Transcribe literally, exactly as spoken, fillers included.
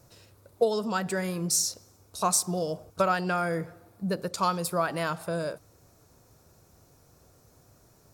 all of my dreams plus more. But I know that the time is right now for